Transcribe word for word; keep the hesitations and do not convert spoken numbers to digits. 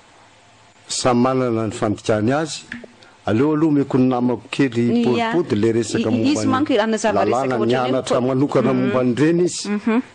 Samanana ny fandikany azy aleo aloha meko ny namako kely podipody le resaka momba izy manko lalàna nianatra manokana momba ny reny izy